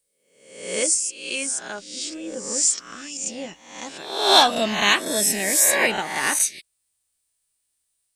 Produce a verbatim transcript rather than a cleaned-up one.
This is officially the worst idea ever. Welcome back, listeners. Sorry about that.